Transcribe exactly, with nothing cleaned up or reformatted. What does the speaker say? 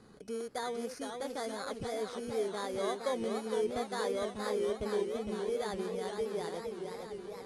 ဒီတာဝန်ရှိတက်ဆိုင်ရာအဖွဲ့အစည်းတွေကရောကုမ္ပဏီတွေဘက်ကရောဘာတွေဘယ်လိုလုပ်နေတာတွေများသိရတယ်